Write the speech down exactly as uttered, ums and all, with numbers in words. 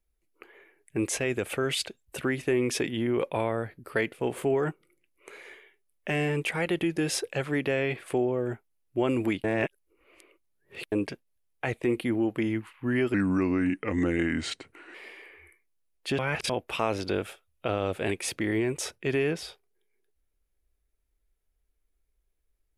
and say the first three things that you are grateful for. And try to do this every day for one week. And I think you will be really, really amazed just how positive of an experience it is.